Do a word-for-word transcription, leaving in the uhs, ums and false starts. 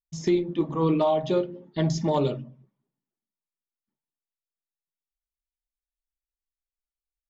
seen to grow larger and smaller.